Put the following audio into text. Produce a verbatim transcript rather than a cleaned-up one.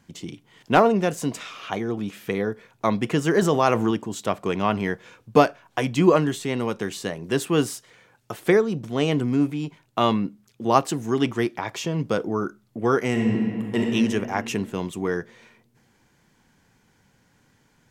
And I don't think that's entirely fair, um, because there is a lot of really cool stuff going on here, but I do understand what they're saying. This was a fairly bland movie, um, lots of really great action, but we're we're in an age of action films where